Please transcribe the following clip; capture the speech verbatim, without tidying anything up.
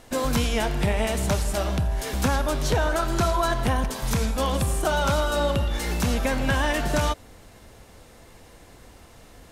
네 앞에 서서 바보처럼 너와 다투고서 네가 날 떠